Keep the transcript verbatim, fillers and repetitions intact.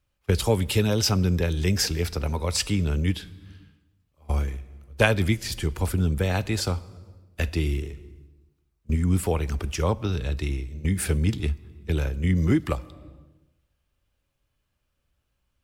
For jeg tror, vi kender alle sammen den der længsel efter, der må godt ske noget nyt. Og der er det vigtigste jo at prøve at finde ud af, hvad er det så? Er det nye udfordringer på jobbet? Er det en ny familie? Eller nye møbler?